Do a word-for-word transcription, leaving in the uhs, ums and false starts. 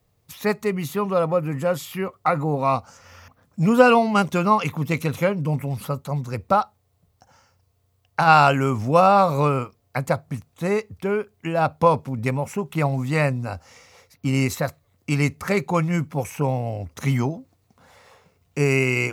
cette émission de la boîte de jazz sur Agora. Nous allons maintenant écouter quelqu'un dont on ne s'attendrait pas à le voir euh, interpréter de la pop ou des morceaux qui en viennent. Il est, certes, il est très connu pour son trio et